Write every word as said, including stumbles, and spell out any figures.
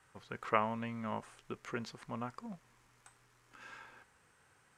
of the crowning of the Prince of Monaco.